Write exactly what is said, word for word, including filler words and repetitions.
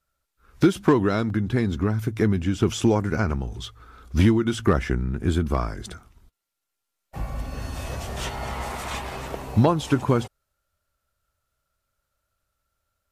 This program contains graphic images of slaughtered animals. Viewer discretion is advised. Monster Quest